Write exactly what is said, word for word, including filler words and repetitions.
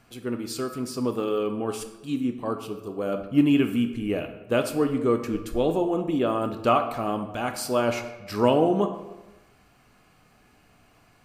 You're going to be surfing some of the more skeevy parts of the web, you need a V P N. That's where you go to twelve oh one beyond dot com backslash drome